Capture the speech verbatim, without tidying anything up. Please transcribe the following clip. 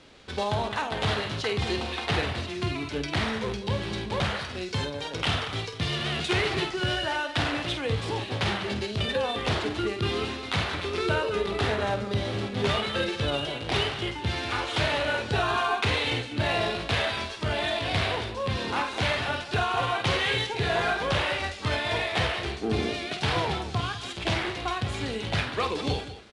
Born, I wanna chase it, bet you the newspaper. Treat me good, I'll do your tricks. You need I'll get your dick. Love it when I'm in your favor. I said a dog is man's best friend. I said a dog is girl's best friend. Oh, fox can be foxy, brother wolf.